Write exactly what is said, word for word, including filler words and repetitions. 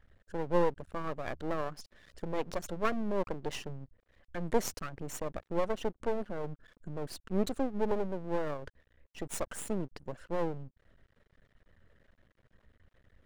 for roared the father at last, to make just one more condition, and this time he said that whoever should bring home the most beautiful woman in the world should succeed to the throne.